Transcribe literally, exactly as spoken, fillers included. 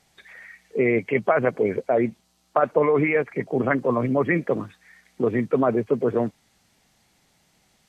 Eh, ¿Qué pasa? Pues hay patologías que cursan con los mismos síntomas. Los síntomas de esto pues son